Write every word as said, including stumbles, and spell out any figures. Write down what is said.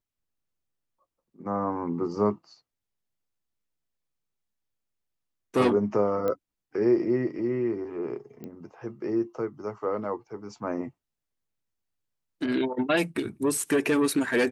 نعم بالظبط. طب طب انت ايه ايه ايه يعني بتحب ايه التايب بتاعك في الاغاني، او بتحب تسمع ايه؟ م، والله ك- بص كده كده بسمع حاجات